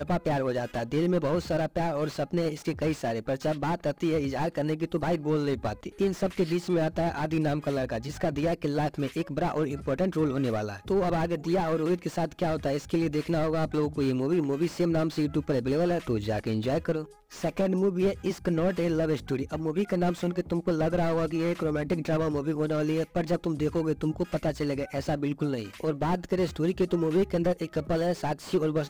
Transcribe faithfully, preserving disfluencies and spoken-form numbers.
दफा प्यार हो जाता है। दिल में बहुत सारा प्यार और सपने इसके कई सारे, पर जब बात आती है इजहार करने की तो भाई बोल नहीं पाती। इन सब के बीच में आता है आदि नाम का लड़का, जिसका दिया के लाइफ में एक बड़ा और इम्पोर्टेंट रोल होने वाला है। तो अब आगे दिया और रोहित के साथ क्या होता है इसके लिए देखना होगा आप लोगों को ये मूवी। मूवी सेम नाम से यूट्यूब पर अवेलेबल है, तो जाके एंजॉय करो। सेकंड मूवी है इश्क नॉट ए लव स्टोरी। अब मूवी का नाम सुन के तुमको लग रहा होगा कि एक रोमांटिक ड्रामा मूवी होने वाली है, पर जब तुम देखोगे तुमको पता चलेगा ऐसा बिल्कुल नहीं। और बात करें स्टोरी की तो मूवी के अंदर एक कपल है साक्षी और बस